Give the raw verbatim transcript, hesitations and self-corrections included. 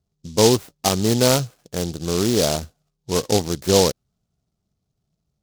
Both Amina and Maria were overjoyed.